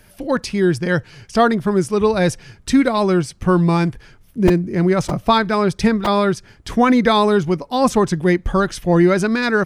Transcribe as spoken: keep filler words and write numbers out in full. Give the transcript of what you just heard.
four tiers there, starting from as little as two dollars per month. Then, and we also have five dollars, ten dollars, twenty dollars with all sorts of great perks for you. As a matter of